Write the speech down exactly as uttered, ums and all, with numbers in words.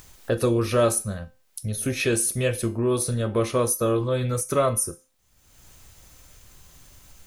Эта ужасная, несущая смерть угроза не обошла стороной иностранцев.